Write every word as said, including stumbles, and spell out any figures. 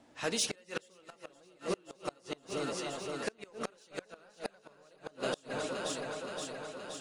حدیث کې رسول الله فرمایي كل قرض زين كم يوم قرض ګټه